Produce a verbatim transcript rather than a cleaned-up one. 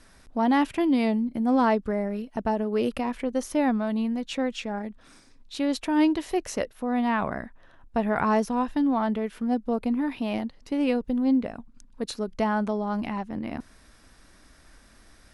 One afternoon, in the library, about a week after the ceremony in the churchyard, she was trying to fix it for an hour, but her eyes often wandered from the book in her hand to the open window, which looked down the long avenue.